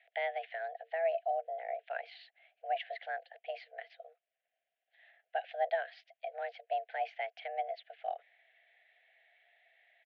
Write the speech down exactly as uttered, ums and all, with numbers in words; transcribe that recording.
There they found a very ordinary vice, in which was clamped a piece of metal. But for the dust, it might have been placed there ten minutes before.